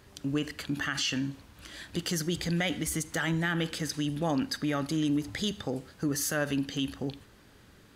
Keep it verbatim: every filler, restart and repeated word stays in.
with compassion, because we can make this as dynamic as we want. We are dealing with people who are serving people.